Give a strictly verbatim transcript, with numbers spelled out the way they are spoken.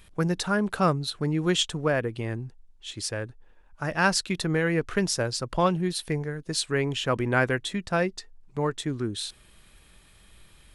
"When the time comes when you wish to wed again," she said, "I ask you to marry a princess upon whose finger this ring shall be neither too tight nor too loose."